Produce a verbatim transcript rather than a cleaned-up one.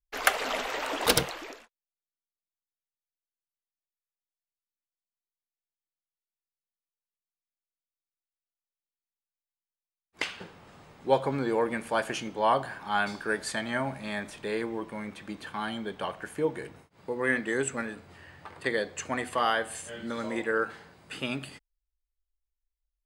Welcome to the Oregon Fly Fishing Blog. I'm Greg Senio, and today we're going to be tying the Doctor Feelgood. What we're going to do is we're going to take a twenty-five millimeter pink